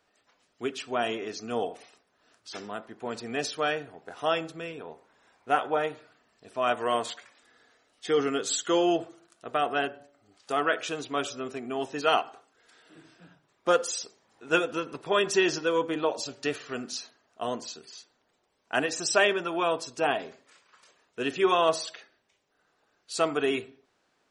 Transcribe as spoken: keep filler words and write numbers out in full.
Which way is north? Some might be pointing this way, or behind me, or that way. If I ever ask children at school about their directions, most of them think north is up. But the, the, the point is that there will be lots of different answers. And it's the same in the world today. That if you ask somebody